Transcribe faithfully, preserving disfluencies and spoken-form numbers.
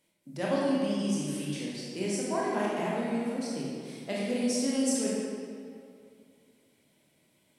W B E Z Features is supported by Adler University, educating students to